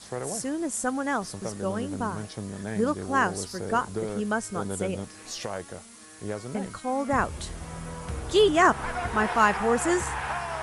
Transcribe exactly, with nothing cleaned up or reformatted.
right away. As soon as someone else Sometimes was going by, name, little Klaus forgot that he must not say it, striker. He has a name. And called out, "Gee up, my five horses!"